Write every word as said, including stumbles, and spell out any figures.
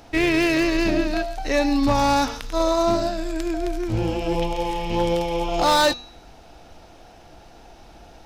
In my heart, I